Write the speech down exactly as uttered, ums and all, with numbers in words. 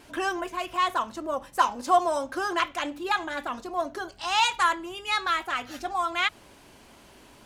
ครึ่งไม่ใช่แค่สองชั่วโมงสองชั่วโมงครึ่งนัดกันเที่ยงมาสองชั่วโมงครึ่งเอ๊ะตอนนี้เนี่ยมาสายกี่ชั่วโมงนะ